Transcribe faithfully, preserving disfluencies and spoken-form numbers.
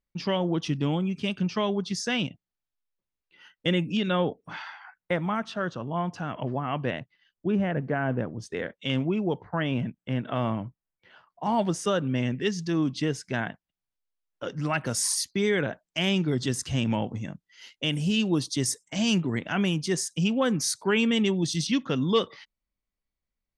control what you're doing. You can't control what you're saying. And, it, you know, at my church a long time, a while back, we had a guy that was there and we were praying. And um, all of a sudden, man, this dude just got uh, like a spirit of anger just came over him. And he was just angry. I mean, just he wasn't screaming. It was just you could look.